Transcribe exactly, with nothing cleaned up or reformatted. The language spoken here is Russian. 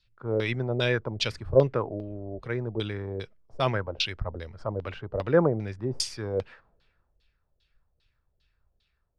именно на этом участке фронта у Украины были самые большие проблемы. Самые большие проблемы именно здесь